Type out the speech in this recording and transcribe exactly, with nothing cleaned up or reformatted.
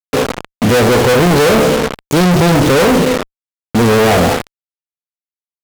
de recorrido, un punto de llegada.